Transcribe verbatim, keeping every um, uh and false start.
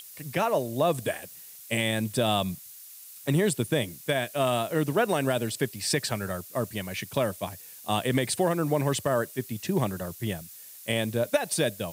Gotta love that. And um, and here's the thing that uh, or the Redline rather is fifty-six hundred R P M. I should clarify. Uh, it makes four hundred one horsepower at fifty-two hundred R P M. And uh, that said, though,